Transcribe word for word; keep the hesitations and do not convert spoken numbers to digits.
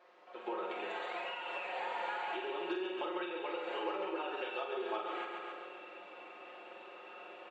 போடாதீங்க. இது வந்து மறுபடியும் வளர்ந்து வளரப்படாதுங்க காவேரி பாலம்.